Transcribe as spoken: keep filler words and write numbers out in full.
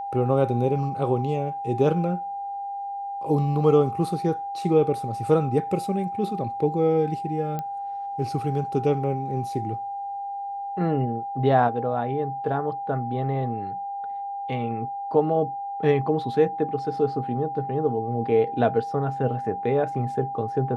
pero no voy a tener en una agonía eterna a un número, incluso si es chico de personas. Si fueran diez personas incluso, tampoco elegiría el sufrimiento eterno en, en ciclo. Mm, ya, pero ahí entramos también en, en cómo, eh, cómo sucede este proceso de sufrimiento infinito, porque como que la persona se resetea sin ser consciente